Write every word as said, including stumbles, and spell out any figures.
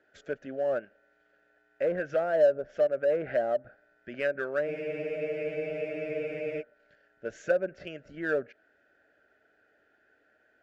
fifty-one. Ahaziah the son of Ahab began to reign the seventeenth year of